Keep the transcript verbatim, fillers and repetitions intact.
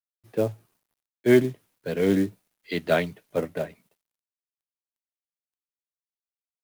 vita, ögl per ögl e daint per daint.